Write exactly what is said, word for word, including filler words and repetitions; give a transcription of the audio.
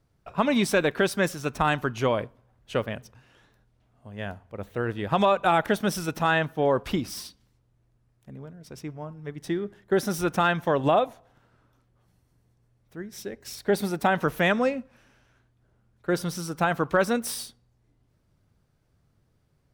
How many of you said that Christmas is a time for joy? Show of hands. Oh, yeah, but a third of you. How about uh, Christmas is a time for peace? Any winners? I see one, maybe two. Christmas is a time for love. Three, six. Christmas is a time for family. Christmas is a time for presents.